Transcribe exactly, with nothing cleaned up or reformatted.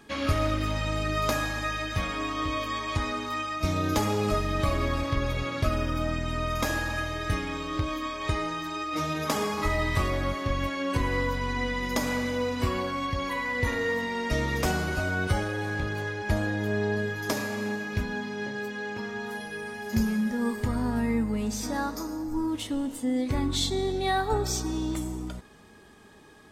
无处自然是渺小。